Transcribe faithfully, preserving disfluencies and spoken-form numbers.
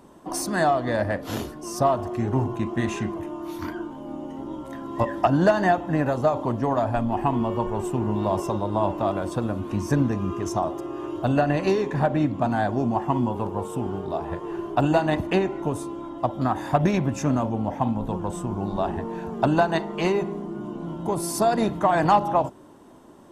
में आ गया है साद की रूह की पेशी पर, और अल्लाह ने अपनी रज़ा को जोड़ा है मोहम्मद रसूलुल्लाह सल्लल्लाहु अलैहि वसल्लम की ज़िंदगी के साथ। अल्लाह ने एक हबीब बनाया, वो मोहम्मद रसूलुल्लाह है। अल्लाह ने एक को अपना हबीब चुना, वो मोहम्मद रसूलुल्लाह है। अल्लाह ने एक को सारी कायनात का